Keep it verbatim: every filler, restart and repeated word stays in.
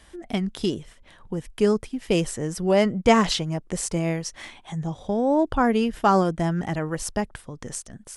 and Keith, with guilty faces, went dashing up the stairs, and the whole party followed them at a respectful distance.